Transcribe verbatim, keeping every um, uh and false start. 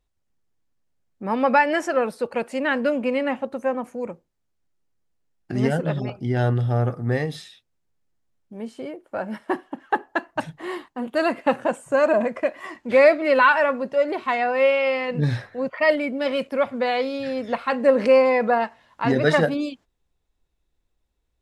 ما هم بقى الناس الارستقراطيين عندهم جنينة يحطوا فيها نافورة. يا الناس نهار الأغنياء. يا نهار ماشي. ماشي ف... قلت لك هخسرك. جايب لي العقرب وتقول لي حيوان، وتخلي دماغي تروح بعيد لحد الغابة. على يا فكرة باشا، في